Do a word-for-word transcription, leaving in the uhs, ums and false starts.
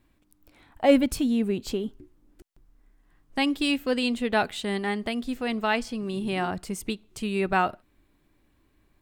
Over to you, Ruchi. Thank you for the introduction, and thank you for inviting me here to speak to you about